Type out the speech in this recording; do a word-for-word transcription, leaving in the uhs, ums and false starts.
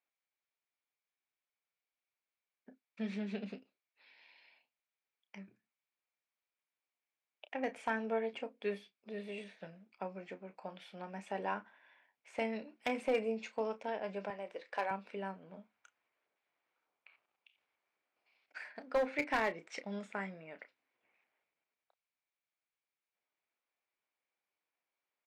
Evet. Evet, sen böyle çok düz düzcüsün abur cubur konusunda. Mesela senin en sevdiğin çikolata acaba nedir? Karanfil mı? Gofrik hariç, onu saymıyorum.